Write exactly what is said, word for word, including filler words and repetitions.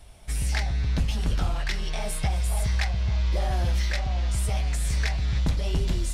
P R E S S, love, sex, ladies.